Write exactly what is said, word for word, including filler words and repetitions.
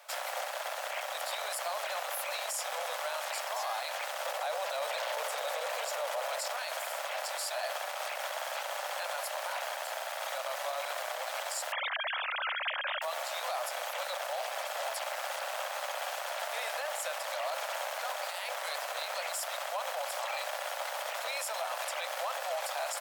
The dew is only on the fleece and all the ground is dry. I will know that you will deliver Israel by my strength, as you said. And that's what happened. You got up early in the morning and flung dew out of it with a bolt of water. Gideon then said to God, "Don't be angry with me. Let me speak one more time. Please allow me to make one more test